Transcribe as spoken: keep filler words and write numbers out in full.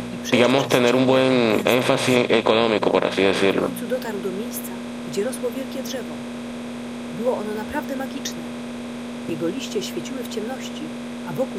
digamos, tener un buen énfasis económico, por así decirlo. W końcu dotarł do miejsca, gdzie rosło wielkie drzewo. Było ono naprawdę magiczne. Jego liście świeciły w ciemności, a wokół